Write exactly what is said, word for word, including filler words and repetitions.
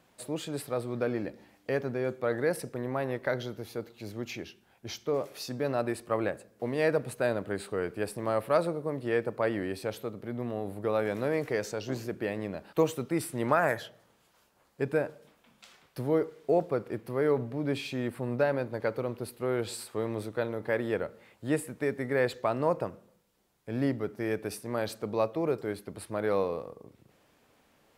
Слушали, сразу удалили. Это дает прогресс и понимание, как же ты все-таки звучишь и что в себе надо исправлять. У меня это постоянно происходит. Я снимаю фразу какую-нибудь, я это пою. Если я что-то придумал в голове новенькое, я сажусь за пианино. То, что ты снимаешь, это твой опыт и твой будущий фундамент, на котором ты строишь свою музыкальную карьеру. Если ты это играешь по нотам, либо ты это снимаешь с таблатуры, то есть ты посмотрел